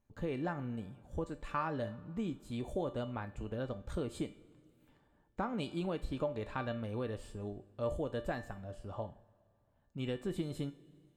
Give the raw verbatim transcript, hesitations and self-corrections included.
可以让你或是他人立即获得满足的那种特性。当你因为提供给他人美味的食物而获得赞赏的时候，你的自信心